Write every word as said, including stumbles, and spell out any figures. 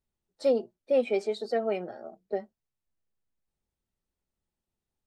这这一学期是最后一门了，对。